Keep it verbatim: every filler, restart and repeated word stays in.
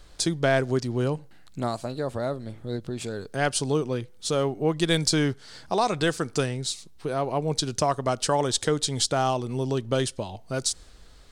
too bad with you, Will. No, thank y'all for having me. Really appreciate it. Absolutely. So we'll get into a lot of different things. I, I want you to talk about Charlie's coaching style in Little League Baseball. That's